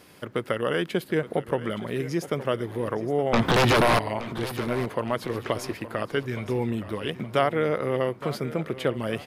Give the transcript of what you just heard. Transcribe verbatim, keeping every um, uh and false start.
Interpretărilor. Aici este o problemă. Există într-adevăr o înțelegere a gestionării informațiilor clasificate din două mii doi, dar cum se întâmplă cel mai